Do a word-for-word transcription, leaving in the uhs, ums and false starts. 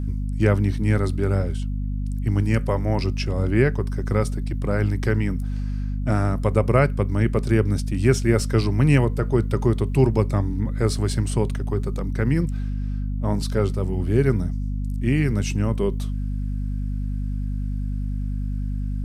я в них не разбираюсь. И мне поможет человек, вот как раз-таки правильный камин, подобрать под мои потребности. Если я скажу, мне вот такой-то, такой-то турбо там эс восемьсот какой-то там камин, он скажет, а вы уверены? И начнет вот